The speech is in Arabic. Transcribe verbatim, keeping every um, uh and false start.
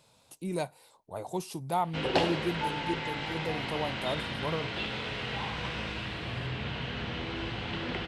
تقيله، وهيخشوا بدعم قوي جدا جدا جدا. وطبعا انت عارف الحوار